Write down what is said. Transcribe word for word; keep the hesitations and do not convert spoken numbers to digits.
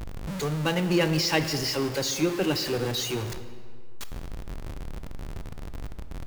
d'on van enviar missatges de salutació per la celebració.